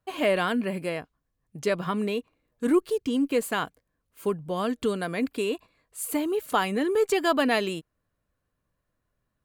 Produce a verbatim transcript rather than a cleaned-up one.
حیران رہ گیا جب ہم نے روکی ٹیم کے ساتھ فٹ بال ٹورنامنٹ کے سیمی فائنل میں جگہ بنا لی۔